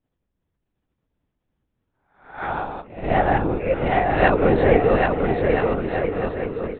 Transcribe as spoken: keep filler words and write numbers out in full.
يا لهوي يا لهوي